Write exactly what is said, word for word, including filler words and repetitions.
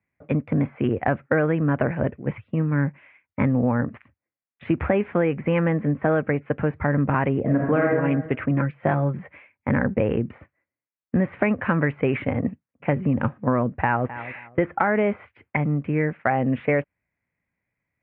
intimacy of early motherhood with humor and warmth. She playfully examines and celebrates the postpartum body and the blurred lines between ourselves and our babes. In this frank conversation, because, you know, we're old pals, this artist and dear friend shares